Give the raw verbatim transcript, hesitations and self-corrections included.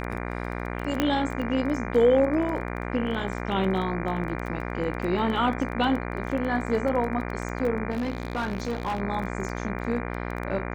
Freelance dediğimiz doğru freelance kaynağından gitmek gerekiyor. Yani artık ben freelance yazar olmak istiyorum demek bence anlamsız. Çünkü